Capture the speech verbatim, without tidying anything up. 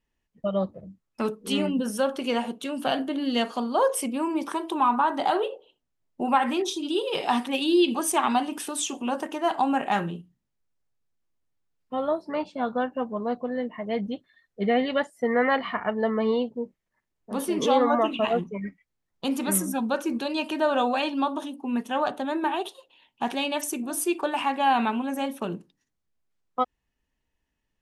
شوكولاتة. حطيهم امم. بالظبط كده، حطيهم في قلب الخلاط، سيبيهم يتخلطوا مع بعض قوي، وبعدين شيليه هتلاقيه، بصي عمل لك صوص شوكولاته كده قمر قوي. خلاص ماشي، هجرب والله كل الحاجات دي. ادعيلي بس ان انا الحق قبل ما يجوا، بصي ان عشان شاء ايه الله هما خلاص تلحقي. يعني. انت بس امم. ظبطي الدنيا كده وروقي المطبخ يكون متروق تمام معاكي، هتلاقي نفسك بصي كل حاجه معموله زي الفل.